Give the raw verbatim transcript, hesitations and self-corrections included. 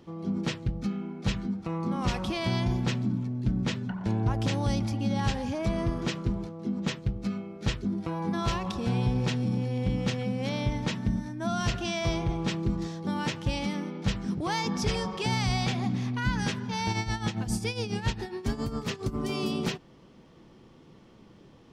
No, I can't. I can't wait to get out of here. No, I can't. No, I can't. No, I can't wait to get out of here. I see you at the movies.